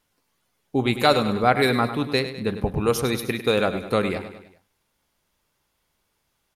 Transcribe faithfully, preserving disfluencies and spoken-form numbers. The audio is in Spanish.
Ubicado en el barrio de Matute del populoso distrito de La Victoria.